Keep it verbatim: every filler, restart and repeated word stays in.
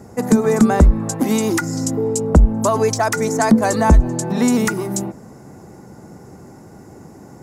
Take away my peace, but with a peace I cannot live.